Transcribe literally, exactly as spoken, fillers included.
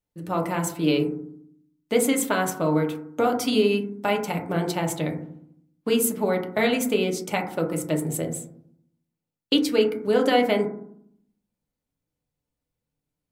the podcast for you. This is Fast Forward, brought to you by Tech Manchester. We support early-stage tech-focused businesses. Each week, we'll dive in